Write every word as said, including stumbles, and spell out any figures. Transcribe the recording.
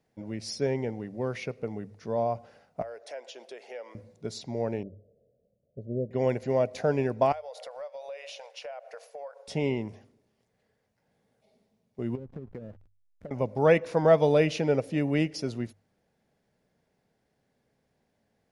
And we sing and we worship and we draw our attention to Him this morning. As we are going, if you want to turn in your Bibles to Revelation chapter fourteen, we will take a kind of a break from Revelation in a few weeks as we